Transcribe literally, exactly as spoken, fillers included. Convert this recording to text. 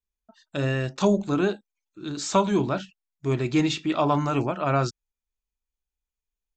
e, tavukları e, salıyorlar. Böyle geniş bir alanları var. Arazi